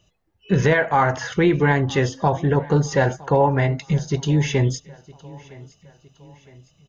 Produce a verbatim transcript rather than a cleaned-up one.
There are three branches of local self-government institutions.